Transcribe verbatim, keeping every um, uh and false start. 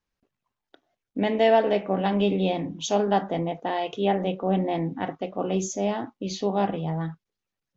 Mendebaldeko langileen, soldaten eta ekialdekoenen arteko leizea izugarria da.